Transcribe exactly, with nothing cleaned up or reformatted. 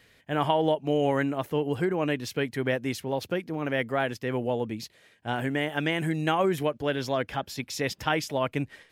and a whole lot more. And I thought, well, who do I need to speak to about this? Well, I'll speak to one of our greatest ever Wallabies, uh, who man, a man who knows what Bledisloe Cup success tastes like. And